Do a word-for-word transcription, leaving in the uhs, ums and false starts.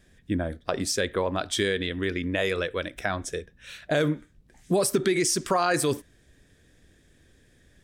you know, like you said, go on that journey and really nail it when it counted. Um, what's the biggest surprise or